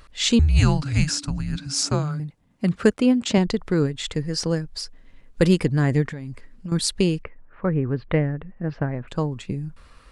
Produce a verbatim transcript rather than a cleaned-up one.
She kneeled hastily at his side, and put the enchanted brewage to his lips, but he could neither drink nor speak, for he was dead, as I have told you.